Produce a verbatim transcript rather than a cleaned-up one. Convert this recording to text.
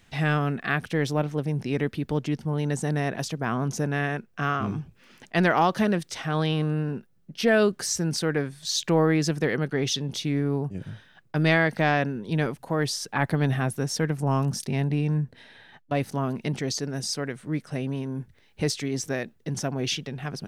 town actors, a lot of living theater people. Judith Malina's in it, Esther Balant's in it. Um, mm. And they're all kind of telling jokes and sort of stories of their immigration to yeah. America. And, you know, of course, Ackerman has this sort of long-standing, lifelong interest in this sort of reclaiming histories that in some ways she didn't have as